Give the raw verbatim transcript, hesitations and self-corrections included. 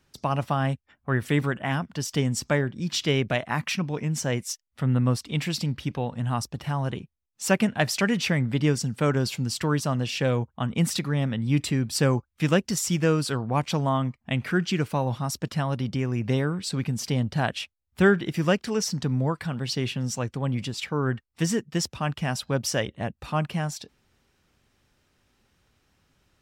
Spotify, or your favorite app to stay inspired each day by actionable insights from the most interesting people in hospitality. Second, I've started sharing videos and photos from the stories on this show on Instagram and YouTube, so if you'd like to see those or watch along, I encourage you to follow Hospitality Daily there so we can stay in touch. Third, if you'd like to listen to more conversations like the one you just heard, visit this podcast website at podcast